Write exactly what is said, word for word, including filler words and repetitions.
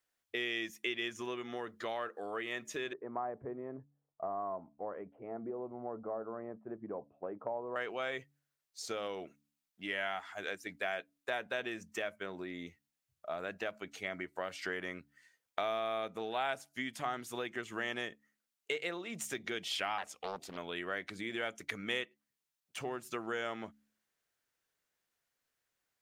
is it is a little bit more guard oriented, in my opinion. Um, or it can be a little bit more guard oriented if you don't play call the right way. So yeah, I, I think that that that is definitely uh, that definitely can be frustrating. Uh, the last few times the Lakers ran it, it, it leads to good shots ultimately, right? Because you either have to commit towards the rim